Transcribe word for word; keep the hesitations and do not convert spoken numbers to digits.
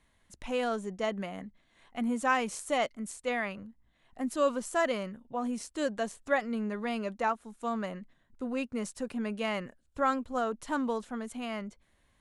as pale as a dead man, and his eyes set and staring. And so of a sudden, while he stood thus threatening the ring of doubtful foemen, the weakness took him again. Throngplo tumbled from his hand,